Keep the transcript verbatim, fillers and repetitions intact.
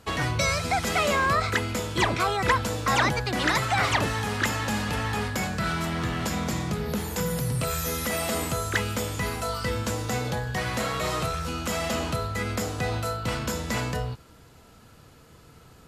ときたよ。一回音合わせてみますか。